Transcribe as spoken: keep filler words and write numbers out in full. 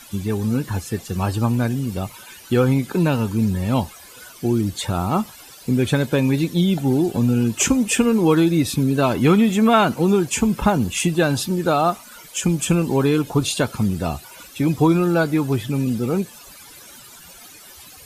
이제 오늘 닷새째 마지막 날입니다. 여행이 끝나가고 있네요. 오일차 임백천의 백뮤직 이 부, 오늘 춤추는 월요일이 있습니다. 연휴지만 오늘 춤판 쉬지 않습니다. 춤추는 월요일 곧 시작합니다. 지금 보이는 라디오 보시는 분들은